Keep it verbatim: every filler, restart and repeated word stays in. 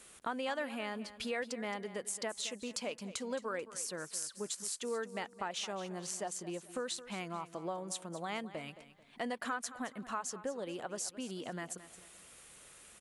On the other hand, Pierre demanded that steps should be taken to liberate the serfs, which the steward met by showing the necessity of first paying off the loans from the land bank and the consequent impossibility of a speedy emancipation.